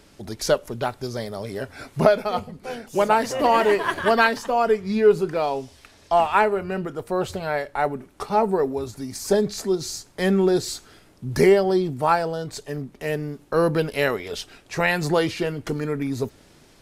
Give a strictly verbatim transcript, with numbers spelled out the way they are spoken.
except for Doctor Zano here. But um, when I started, when I started years ago, uh, I remember the first thing I, I would cover was the senseless, endless, daily violence in, in urban areas. Translation, communities of